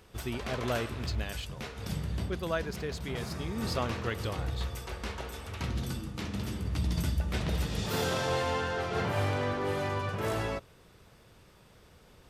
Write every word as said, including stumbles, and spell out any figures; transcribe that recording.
The Adelaide International. With the latest S B S News, I'm Greg Dyett.